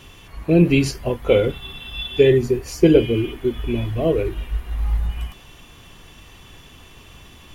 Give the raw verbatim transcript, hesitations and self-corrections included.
When these occur, there is a syllable with no vowel.